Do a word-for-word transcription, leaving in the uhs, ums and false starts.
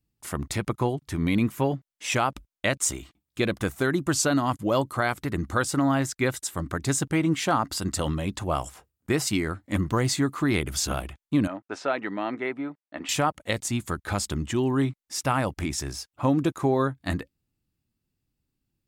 From typical to meaningful, shop Etsy. Get up to thirty percent off well-crafted and personalized gifts from participating shops until May twelfth. This year, embrace your creative side. You know, the side your mom gave you. And shop Etsy for custom jewelry, style pieces, home decor, and